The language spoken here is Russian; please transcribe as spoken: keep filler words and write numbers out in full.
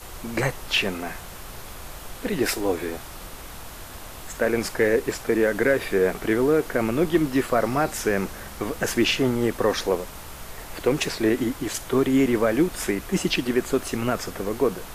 Гатчина. Предисловие. Сталинская историография привела ко многим деформациям в освещении прошлого, в том числе и истории революции тысяча девятьсот семнадцатого года.